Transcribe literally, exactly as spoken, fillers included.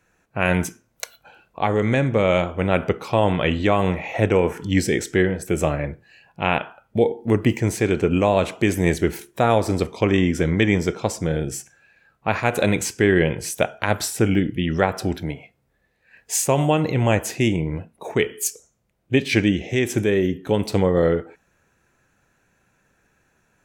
And I remember when I'd become a young head of user experience design at what would be considered a large business with thousands of colleagues and millions of customers, I had an experience that absolutely rattled me. Someone in my team quit. Literally here today, gone tomorrow.